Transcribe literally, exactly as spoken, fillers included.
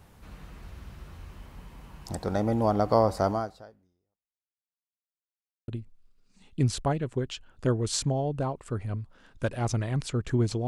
ตัวไหนไม่นวลแล้วก็สามารถใช้ In spite of which there was small doubt for him that as an answer to his